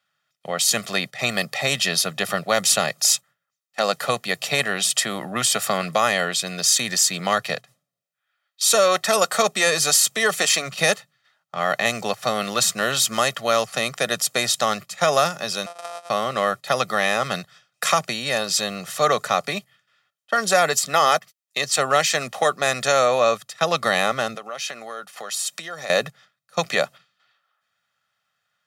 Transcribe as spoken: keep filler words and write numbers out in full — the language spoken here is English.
or simply payment pages of different websites. Telecopia caters to Russophone buyers in the C two C market. So, Telecopia is a spearfishing kit. Our Anglophone listeners might well think that it's based on tele as in phone or telegram and copy as in photocopy. Turns out it's not. It's a Russian portmanteau of telegram and the Russian word for spearhead, kopia.